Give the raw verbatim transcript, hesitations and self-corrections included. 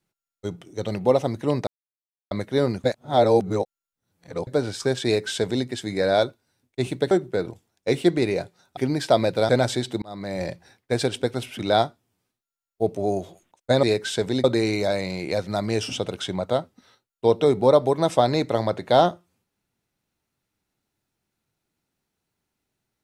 Για τον Ιμπόλα θα μικρύνουν τα. Θα μικρύνουν. Αρόμπιο. Έπαιζε στη θέση έξι σε Βίλη και Σβιγεράλ και έχει παίξει επίπεδο. Έχει εμπειρία. Κρίνει στα μέτρα σε ένα σύστημα με τέσσερις παίκτες ψηλά, όπου φαίνονται έξι σε Βίλη και οι αδυναμίες του στα τρεξίματα. Τότε ο Ιμπόρα μπορεί να φανεί πραγματικά